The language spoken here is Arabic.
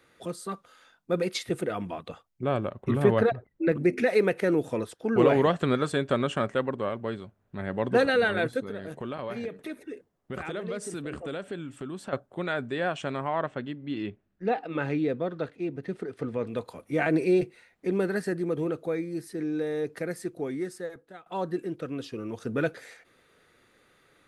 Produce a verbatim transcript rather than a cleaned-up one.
خاصه ما بقتش تفرق عن بعضها. لا لا، كلها الفكره واحد. انك بتلاقي مكان وخلاص، كل ولو واحد. رحت مدرسة انترناشونال هتلاقي برضو عيال بايظة، ما هي برضو لا لا لا لا، بص يعني الفكره كلها هي واحد. بتفرق في باختلاف عمليه بس الفلتره. باختلاف الفلوس هتكون قد ايه عشان هعرف اجيب بيه ايه. لا، ما هي برضك ايه، بتفرق في الفندقه، يعني ايه؟ المدرسه دي مدهونه كويس، الكراسي كويسه بتاع اه دي الانترناشونال، واخد بالك؟